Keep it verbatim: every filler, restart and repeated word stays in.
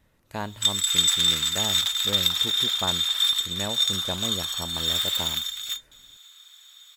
การทำสิ่งสิ่งหนึ่งได้ด้วยทุกๆวันถึงแม้ว่าคุณจะไม่อยากทำมันแล้วก็ตาม